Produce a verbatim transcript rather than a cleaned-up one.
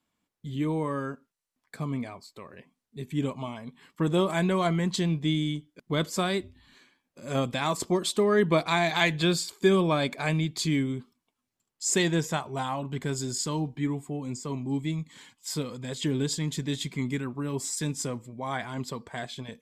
your coming out story, if you don't mind. For though I know I mentioned the website, uh, the Outsport story, but I, I just feel like I need to say this out loud because it's so beautiful and so moving. So that you're listening to this, you can get a real sense of why I'm so passionate